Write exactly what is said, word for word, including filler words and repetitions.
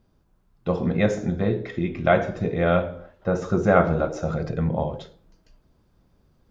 Doch im Ersten Weltkrieg leitete er das Reservelazarett im Ort.